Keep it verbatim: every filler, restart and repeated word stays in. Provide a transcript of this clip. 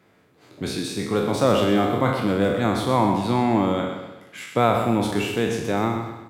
Mais c'est c'est complètement ça. J'avais eu un copain qui m'avait appelé un soir en me disant euh, « je suis pas à fond dans ce que je fais, et cetera »